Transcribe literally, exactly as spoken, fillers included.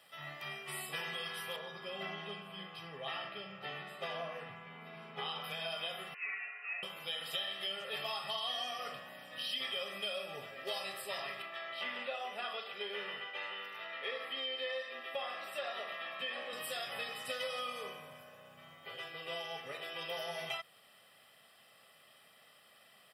So much for the golden future, I can be scarred. I've had everything, there's anger in my heart. She don't know what it's like, she don't have a clue. If you didn't find yourself doing the same things too. Break the law, break the law.